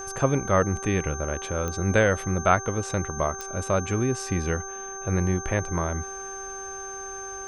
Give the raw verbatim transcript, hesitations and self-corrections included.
It's Covent Garden Theatre that I chose, and there, from the back of a center box, I saw Julius Caesar and the new pantomime.